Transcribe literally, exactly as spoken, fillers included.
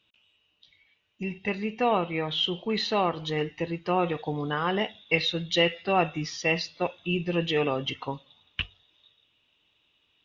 Il territorio su cui sorge il territorio comunale è soggetto a dissesto idrogeologico.